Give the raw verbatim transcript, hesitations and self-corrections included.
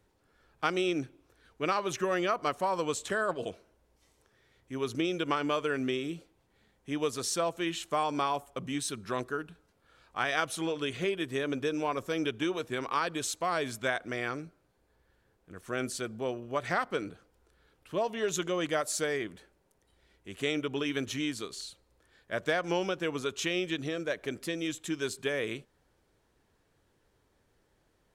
I mean, when I was growing up, my father was terrible. He was mean to my mother and me. He was a selfish, foul-mouthed, abusive drunkard. I absolutely hated him and didn't want a thing to do with him. I despised that man. And a friend said, well, what happened? Twelve years ago, he got saved. He came to believe in Jesus. At that moment, there was a change in him that continues to this day.